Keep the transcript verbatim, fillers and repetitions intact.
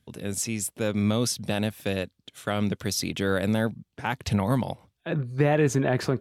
and sees the most benefit from the procedure, and they're back to normal? That is an excellent